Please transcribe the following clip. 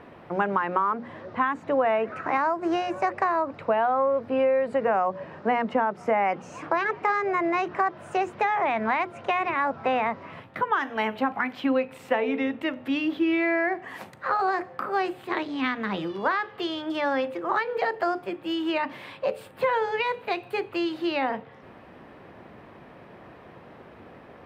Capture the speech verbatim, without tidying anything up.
When my mom passed away twelve years ago, twelve years ago, Lamb Chop said, "Slap on the makeup, sister, and let's get out there." Come on, Lamb Chop, aren't you excited to be here? Oh, of course I am. I love being here. It's wonderful to be here. It's terrific to be here.